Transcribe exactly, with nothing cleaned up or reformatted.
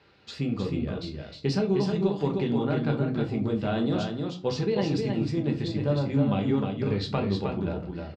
Cinco días. Es algo lógico porque el monarca cumple cincuenta años o se ve la institución necesitada de un mayor respaldo popular.